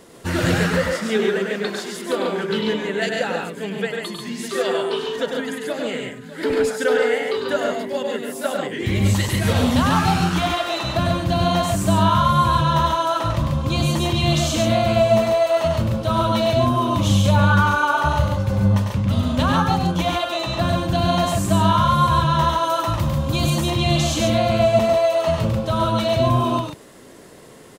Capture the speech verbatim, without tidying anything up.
Nie ulegam naciskom, robimy nielegal, konwencji disco. To tu jest koniec, tu masz stroje, to odpowiedz sobie i wszystko. Nawet kiedy będę sam, nie zmienię się, to nie mój świat. I nawet kiedy będę sam, nie zmienię się, to nie mój...